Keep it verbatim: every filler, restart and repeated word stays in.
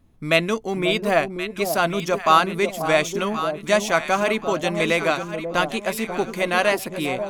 ਮੈਨੂੰ ਉਮੀਦ ਹੈ ਕਿ ਸਾਨੂੰ ਜਪਾਨ ਵਿੱਚ ਵੈਸ਼ਨੋ ਜਾਂ ਸ਼ਾਕਾਹਾਰੀ ਭੋਜਨ ਮਿਲੇਗਾ ਤਾਂ ਕਿ ਅਸੀਂ ਭੁੱਖੇ ਨਾ ਰਹਿ ਸਕੀਏ।